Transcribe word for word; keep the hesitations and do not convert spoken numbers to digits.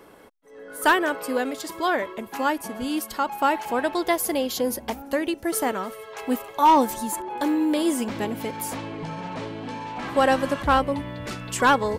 Sign up to M H Explorer and fly to these top five portable destinations at thirty percent off with all of these amazing benefits. Whatever the problem, travel